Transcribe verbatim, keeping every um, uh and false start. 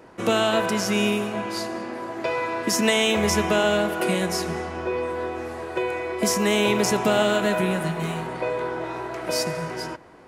Above disease, His name is above cancer. His name is above every other name. He says.